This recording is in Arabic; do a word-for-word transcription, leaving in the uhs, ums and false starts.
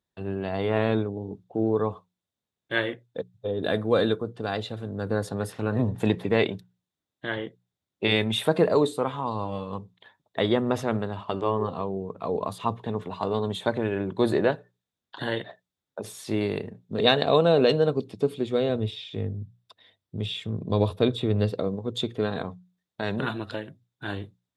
العيال والكورة. أي. الأجواء اللي كنت بعيشها في المدرسة مثلا في الابتدائي. أي. إيه، مش فاكر قوي الصراحة. أيام مثلا من الحضانة أو أو أصحاب كانوا في الحضانة، مش فاكر الجزء ده. أي. بس يعني أو أنا لأن أنا كنت طفل شوية، مش مش ما بختلطش بالناس أوي، ما كنتش اجتماعي أوي. فاهمني؟ فاهمك. أي. أي.